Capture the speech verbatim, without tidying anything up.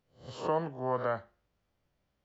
сон года